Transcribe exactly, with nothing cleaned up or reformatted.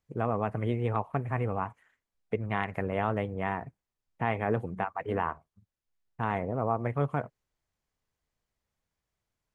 แล้วแบบว่าสมาชิกทีมเขาค่อนข้างที่แบบว่าเป็นงานกันแล้วอะไรเงี้ยใช่ครับแล้วผมตามมาทีหลังใช่แล้วแบบว่ามันค่อย